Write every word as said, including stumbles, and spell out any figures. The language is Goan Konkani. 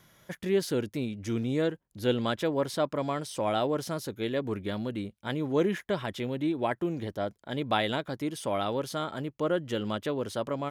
राष्ट्रीय सर्तीं ज्युनियर, जल्माच्या वर्सा प्रमाण सोळा वर्सां सकयल्या भुरग्यांमदीं आनी वरिश्ठ हांचेमदीं वांटून घेतात आनी बायलां खातीर सोळा वर्सां आनी परत जल्माच्या वर्सा प्रमाण